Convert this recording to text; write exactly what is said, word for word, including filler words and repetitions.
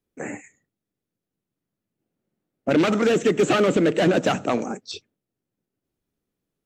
और मध्य प्रदेश के किसानों से मैं कहना चाहता हूं आज